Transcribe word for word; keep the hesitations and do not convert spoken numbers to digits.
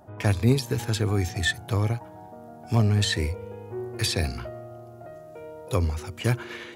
Κανείς δεν θα σε βοηθήσει τώρα, μόνο εσύ, εσένα. Το μάθα πια